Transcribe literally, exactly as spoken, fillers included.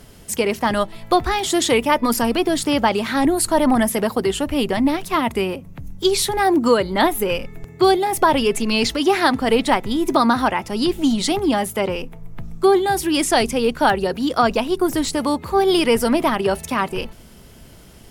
گرفتن و با پنج تا شرکت مصاحبه داشته ولی هنوز کار مناسب خودش رو پیدا نکرده. ایشون هم گلنازه. گلناز برای تیمش به یه همکار جدید با مهارت‌های ویژه نیاز داره. گلناز روی سایت‌های کاریابی آگهی گذاشته و کلی رزومه دریافت کرده.